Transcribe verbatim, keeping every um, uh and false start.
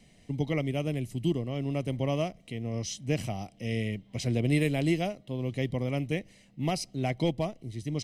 un poco la mirada en el futuro, ¿no? En una temporada que nos deja eh, pues el devenir en la Liga, todo lo que hay por delante, más la Copa, insistimos